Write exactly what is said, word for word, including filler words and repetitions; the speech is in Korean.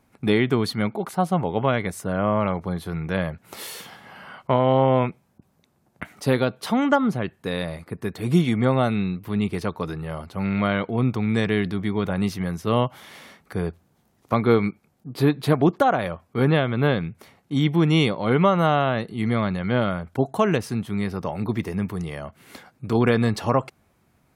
내일도 오시면 꼭 사서 먹어봐야겠어요. 라고 보내주셨는데, 어, 제가 청담 살 때 그때 되게 유명한 분이 계셨거든요. 정말 온 동네를 누비고 다니시면서 그 방금 제, 제가 못 따라요. 왜냐하면은 이분이 얼마나 유명하냐면 보컬 레슨 중에서도 언급이 되는 분이에요. 노래는 저렇게